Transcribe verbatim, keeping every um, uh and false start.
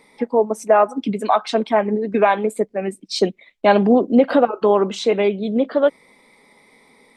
olması lazım ki bizim akşam kendimizi güvenli hissetmemiz için. Yani bu ne kadar doğru bir şey ve ne kadar